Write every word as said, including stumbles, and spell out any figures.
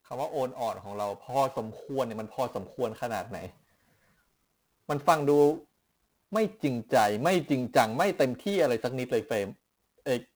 คำว่าโอนอ่อนของเราพอสมควรเนี่ยมันพอสมควรขนาดไหนมันฟังดูไม่จริงใจไม่จริงจังไม่เต็มที่อะไรสักนิดเลยเฟรมเอก